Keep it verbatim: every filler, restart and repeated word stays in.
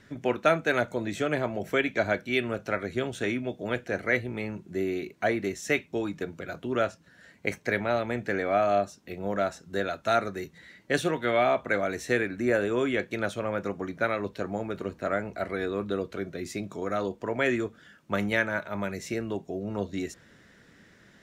Importante en las condiciones atmosféricas aquí en nuestra región. Seguimos con este régimen de aire seco y temperaturas extremadamente elevadas en horas de la tarde. Eso es lo que va a prevalecer el día de hoy. Aquí en la zona metropolitana los termómetros estarán alrededor de los treinta y cinco grados promedio. Mañana amaneciendo con unos diez.